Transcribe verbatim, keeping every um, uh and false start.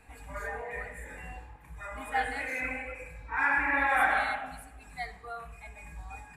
designer shoot, visiting album, and many more.